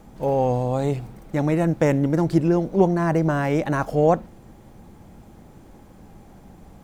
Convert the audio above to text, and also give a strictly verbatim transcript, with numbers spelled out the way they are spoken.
โอ้ยยังไม่ได้เป็นยังไม่ต้องคิดเรื่องล่วงหน้าได้ไหมอนาคต